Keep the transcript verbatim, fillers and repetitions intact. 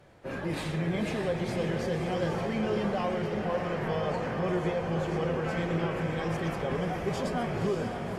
The New Hampshire legislature said, you know, that three million dollars Department of uh, Motor Vehicles or whatever it's handing out from the United States government, it's just not good enough.